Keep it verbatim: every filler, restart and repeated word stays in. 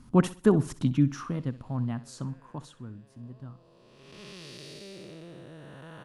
What filth did you tread upon at some crossroads in the dark?